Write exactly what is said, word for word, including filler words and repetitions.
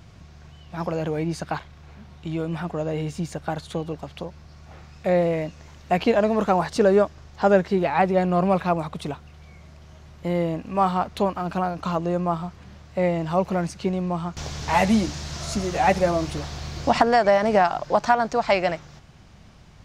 maxaan ku radaa riwaayadiisa qaar iyo maxaan ku radaa heesiisa qaar soo dul qabto ee laakiin anigu markaan wax jilayo hadalkayga caadiga normalka wax ku jila ee maaha toon aan kala ka hadlayo maaha ee hawl kale aan iskeenay maaha caadi sidii caadiga aan jila waxa leedahay aniga wa talent waxa igane